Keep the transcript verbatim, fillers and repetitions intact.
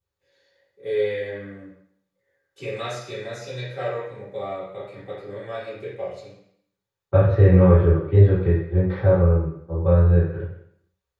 Em, ¿quién más? ¿Quién más tiene carro como para pa que empatume más gente, parce? Parce, no, yo pienso que en carro no va a ser.